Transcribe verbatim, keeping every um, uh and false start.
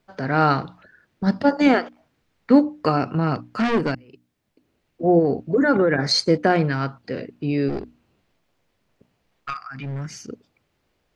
たら、またね、どっか、まあ、海外をブラブラしてたいなっていう、あります。